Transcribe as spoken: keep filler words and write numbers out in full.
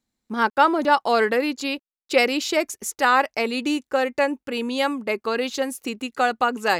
म्हाका म्हज्या ऑर्डरीची CherishX star LED curtain premium decoration स्थिती कळपाक जाय